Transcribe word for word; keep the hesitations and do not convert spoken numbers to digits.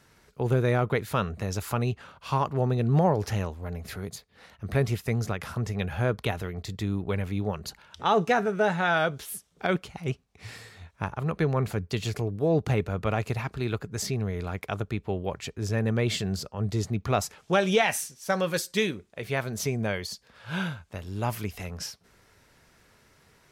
Although they are great fun, there's a funny, heartwarming and moral tale running through it, and plenty of things like hunting and herb gathering to do whenever you want. I'll gather the herbs! Okay. Uh, I've not been one for digital wallpaper, but I could happily look at the scenery like other people watch Zenimations on Disney Plus. Well, yes, some of us do, if you haven't seen those. They're lovely things.